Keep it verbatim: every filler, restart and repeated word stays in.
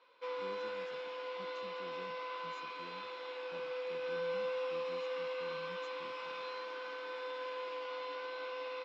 He also has a contingent constituent but that will not produce before the next paper.